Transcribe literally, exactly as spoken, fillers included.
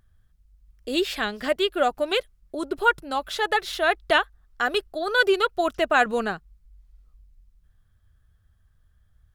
এই সাঙ্ঘাতিক রকমের উদ্ভট নকশাদার শার্টটা আমি কোনওদিনও পরতে পারব না।